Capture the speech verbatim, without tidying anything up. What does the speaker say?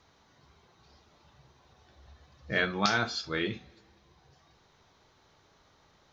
And lastly,